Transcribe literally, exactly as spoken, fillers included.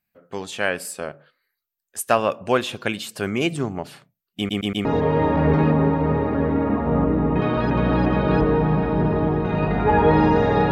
получается, стало большее количество медиумов, и, и, и...